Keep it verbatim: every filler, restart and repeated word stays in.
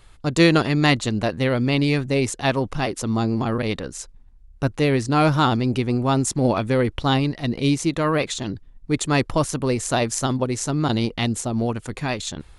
I do not imagine that there are many of these addle pates among my readers, but there is no harm in giving once more a very plain and easy direction which may possibly save somebody some money and some mortification.